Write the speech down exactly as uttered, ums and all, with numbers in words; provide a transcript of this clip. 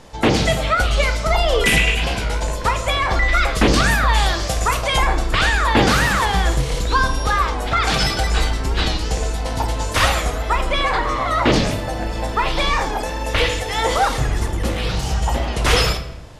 The cat here, please! Right there! Cut! Ah! Right there! Ah! Ah! Pop flat! Cut! Right there! Right there!